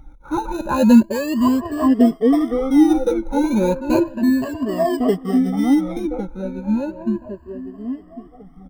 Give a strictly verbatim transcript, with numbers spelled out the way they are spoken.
How have I been able to I've been able to overcome such a number of resignation?